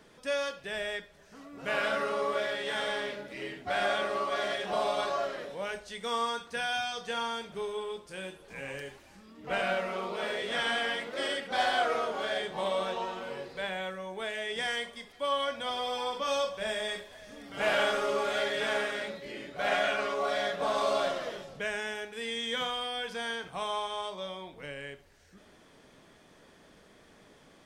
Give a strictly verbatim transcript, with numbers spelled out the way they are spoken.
Today, bear away, Yankee, bear away, boy. What you gonna tell John Gould today? Bear away, Yankee, bear away, boy. Bear away, Yankee, for Noble Bay. Bear away, Yankee, bear away, boy. Bend the oars and haul away.